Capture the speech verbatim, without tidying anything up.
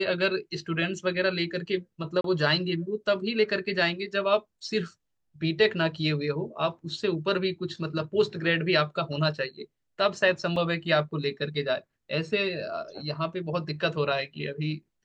अगर स्टूडेंट्स वगैरह लेकर के मतलब वो जाएंगे भी, वो तभी लेकर के जाएंगे जब आप सिर्फ बीटेक ना किए हुए हो, आप उससे ऊपर भी कुछ मतलब पोस्ट ग्रेड भी आपका होना चाहिए, तब शायद संभव है कि आपको लेकर के जाए। ऐसे अ, यहाँ पे बहुत दिक्कत हो रहा है कि अभी